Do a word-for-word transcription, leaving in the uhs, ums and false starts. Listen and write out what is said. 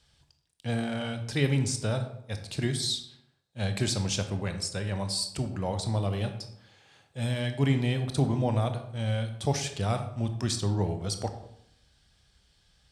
Eh, tre vinster, ett kryss. Eh, kryssar mot Sheffield Wednesday, gammalt storlag som alla vet. Eh, går in i oktober månad, eh, torskar mot Bristol Rovers bort.